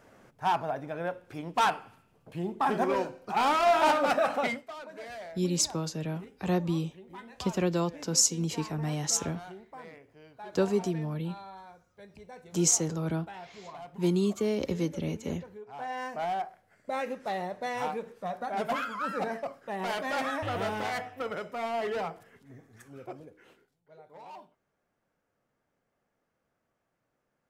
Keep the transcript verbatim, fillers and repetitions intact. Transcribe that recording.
ถ้าภาษาจีนก็เรียกผิงปั้นผิงปั้นI risposero, Rabbi, che tradotto significa maestro. Dove dimori? Disse loro, venite e vedrete.